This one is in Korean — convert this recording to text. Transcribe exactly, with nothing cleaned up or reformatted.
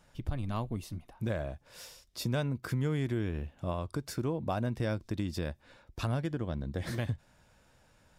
비판이 나오고 있습니다. 네, 지난 금요일을 어, 끝으로 많은 대학들이 이제 방학에 들어갔는데 네.